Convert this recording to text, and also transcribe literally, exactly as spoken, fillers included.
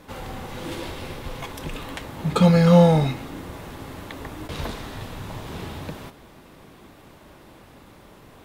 I'm coming home.